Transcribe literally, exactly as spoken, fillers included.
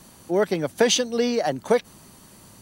working efficiently and quick.